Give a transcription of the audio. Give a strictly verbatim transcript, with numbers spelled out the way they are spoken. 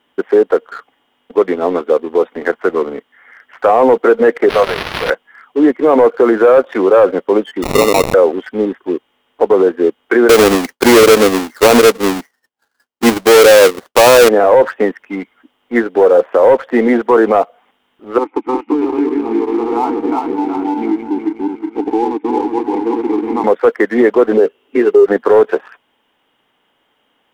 desetak godina unazad u Bosni i Hercegovini, stalno pred neke nove izbore. Uvijek imamo aktualizaciju raznih političkih promota u smislu obaveze privremenih, prijevremenih, vanrednih izbora, spajanja opštinskih izbora sa opštim izborima. Zašto imamo svake dvije godine izborni proces?